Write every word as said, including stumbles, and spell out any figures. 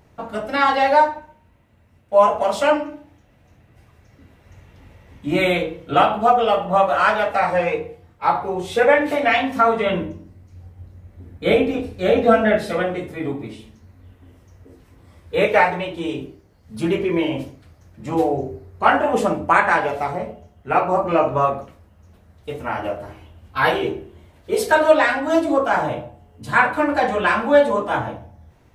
कितना आ जाएगा पर पर्सन, ये लगभग लगभग आ जाता है आपको seventy nine thousand eight hundred seventy three rupees. एक आदमी की जीडीपी में जो कंट्रीब्यूशन पार्ट आ जाता है लगभग लगभग इतना आ जाता है। आइए इसका जो लैंग्वेज होता है, झारखंड का जो लैंग्वेज होता है